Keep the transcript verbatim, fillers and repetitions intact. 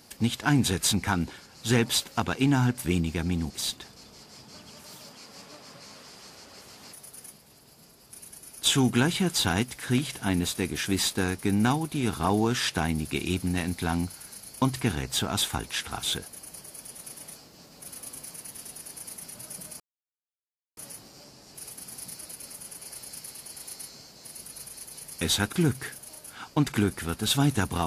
nicht einsetzen kann, selbst aber innerhalb weniger Minuten ist. Zu gleicher Zeit kriecht eines der Geschwister genau die raue, steinige Ebene entlang und gerät zur Asphaltstraße. Es hat Glück, und Glück wird es weiter brauchen.